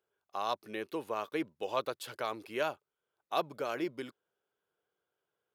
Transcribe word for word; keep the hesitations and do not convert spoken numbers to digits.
آپ نے تو واقعی بہت اچھا کام کیا۔ اب گاڑی بالکل